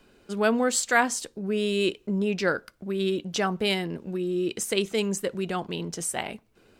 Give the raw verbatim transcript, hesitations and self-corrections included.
When we're stressed, we knee jerk, we jump in, we say things that we don't mean to say.